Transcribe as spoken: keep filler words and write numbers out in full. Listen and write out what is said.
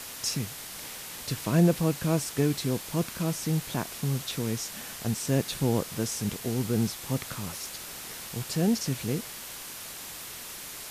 two. To find the podcast, go to your podcasting platform of choice and search for the Saint Albans Podcast. Alternatively,